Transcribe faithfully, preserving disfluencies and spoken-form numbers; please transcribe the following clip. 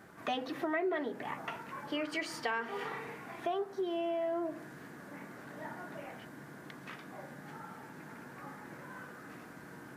Thank you for my money back. Here's your stuff. Thank you.